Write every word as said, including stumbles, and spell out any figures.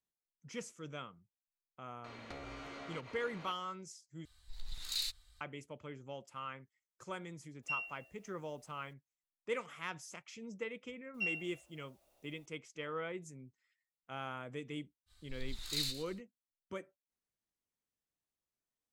just for them. Um, you know, Barry Bonds, who's five baseball players of all time, Clemens, who's a top five pitcher of all time. They don't have sections dedicated to them. Maybe if, you know, they didn't take steroids and uh, they, they, you know, they, they would, but